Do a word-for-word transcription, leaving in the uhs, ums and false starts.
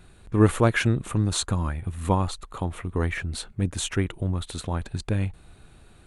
The reflection from the sky of vast conflagrations made the street almost as light as day.